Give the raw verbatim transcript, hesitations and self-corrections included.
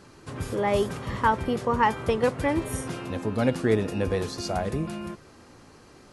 Like how people have fingerprints. And if we're going to create an innovative society,